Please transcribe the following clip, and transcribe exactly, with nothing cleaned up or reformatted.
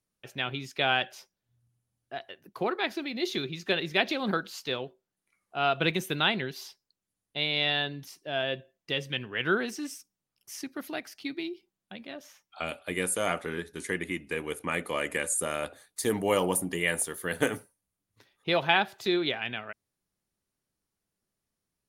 Now he's got uh, the quarterback's gonna be an issue. He's got he's got Jalen Hurts still, uh, but against the Niners, and uh, Desmond Ridder is his super flex Q B. I guess. Uh, I guess so. After the trade that he did with Michael, I guess uh, Tim Boyle wasn't the answer for him. He'll have to. Yeah, I know, right?